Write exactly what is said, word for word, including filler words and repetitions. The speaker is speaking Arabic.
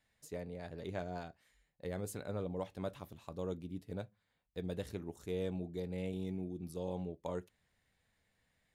يعني هلاقيها يعني مثلا انا لما رحت متحف الحضاره الجديد هنا، مداخل رخام وجناين ونظام وبارك.